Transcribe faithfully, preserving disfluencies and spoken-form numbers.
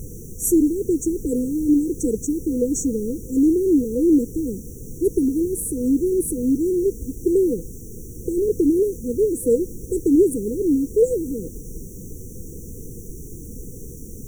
सुरुवातीच्या परिणामांवर चर्चा केल्याशिवाय अनुमान लावू नका. मी तुम्हाला सांगून सांगून मी थकलो. त्यामुळे तुम्हाला हवे असेल तर तुम्ही जाणार मोकळे आहात.